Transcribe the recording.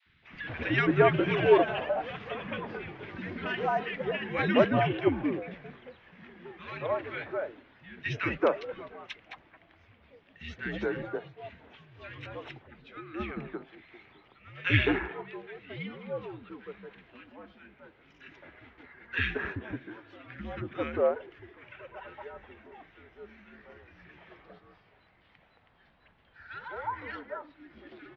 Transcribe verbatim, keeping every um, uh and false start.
Я в